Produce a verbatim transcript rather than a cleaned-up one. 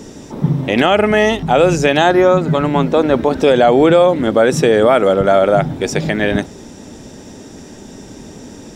Enorme, a dos escenarios, con un montón de puestos de laburo. Me parece bárbaro, la verdad, que se generen.